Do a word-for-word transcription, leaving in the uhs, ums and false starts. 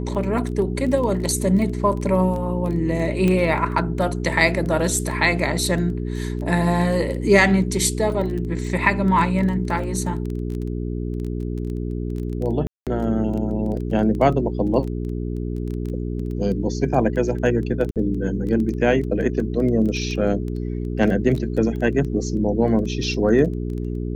اتخرجت وكده، ولا استنيت فترة، ولا ايه؟ حضرت حاجة، درست حاجة عشان آه يعني تشتغل في حاجة معينة انت عايزها؟ والله أنا يعني بعد ما خلصت بصيت على كذا حاجة كده في المجال بتاعي، فلقيت الدنيا مش يعني قدمت في كذا حاجة بس الموضوع ما مشيش شوية.